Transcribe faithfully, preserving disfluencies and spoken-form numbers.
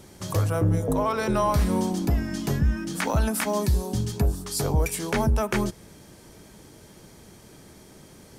Cause I've been calling on you, falling for you. Say what you want, I could.